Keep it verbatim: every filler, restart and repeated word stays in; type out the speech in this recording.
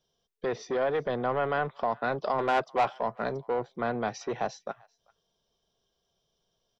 بسیاری به نام من خواهند آمد و خواهند گفت من مسیح هستم.